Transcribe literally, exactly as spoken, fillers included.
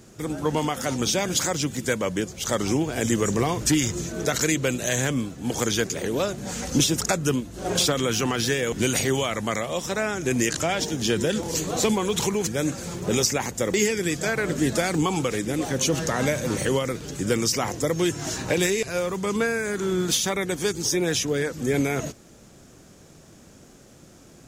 ربما قل من شهر باش خرجوا كتاب ابيض، باش خرجوا ان ليبر بلان فيه تقريبا اهم مخرجات الحوار، باش يتقدم ان شاء الله الجمعه الجايه للحوار مره اخرى، للنقاش، للجدل، ثم ندخلوا اذا الاصلاح التربوي. في هذا الاطار في اطار منبر اذا كنت شفت على الحوار اذا الاصلاح التربوي اللي هي ربما الشهر اللي فات نسيناها شويه لان